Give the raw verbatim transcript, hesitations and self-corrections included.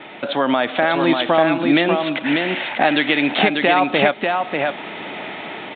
That's where my family's where my from, family's Minsk, from, Minsk, and they're getting kicked, and they're getting out. Kicked they have out. They have.